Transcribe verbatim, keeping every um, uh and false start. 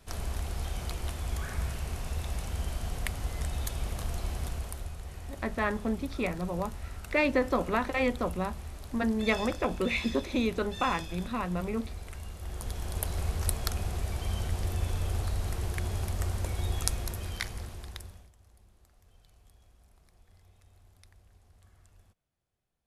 อาจารย์คนที่เขียนนะบอกว่าใกล้จะจบแล้วใกล้จะจบแล้วมันยังไม่จบเลยสักทีจนป่านนี้ผ่านมาไม่รู้